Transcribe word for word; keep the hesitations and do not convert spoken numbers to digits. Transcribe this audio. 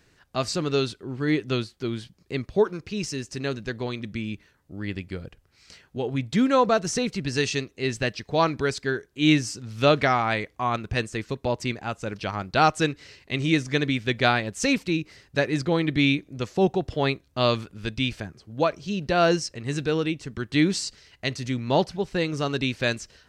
of some of those re- those those important pieces to know that they're going to be really good. What we do know about the safety position is that Jaquan Brisker is the guy on the Penn State football team outside of Jahan Dotson, and he is going to be the guy at safety that is going to be the focal point of the defense. What he does and his ability to produce and to do multiple things on the defense,